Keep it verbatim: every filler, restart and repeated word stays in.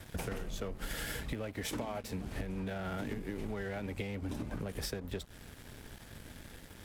So you like your spots and, and uh, where you're out in the game. And like I said, just